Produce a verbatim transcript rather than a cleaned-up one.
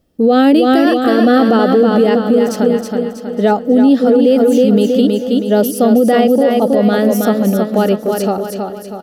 वाणीका आमा बाबु व्याकुल छन् र उनीहरूले छिमेकी र समुदायको अपमान सहनु परेको छ।